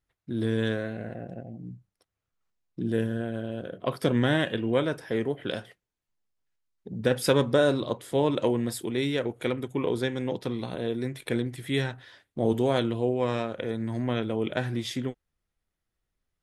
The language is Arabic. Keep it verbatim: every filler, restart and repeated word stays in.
ل... ل... اكتر ما الولد هيروح لاهله. ده بسبب بقى الأطفال أو المسؤولية أو الكلام ده كله، أو زي ما النقطة اللي اللي أنت اتكلمتي فيها، موضوع اللي هو إن هما لو الأهل يشيلوا